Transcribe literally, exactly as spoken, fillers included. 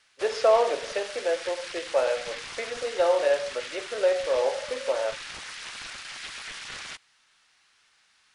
This song of sentimental streetclam was previously known as Manipulator Streetclam.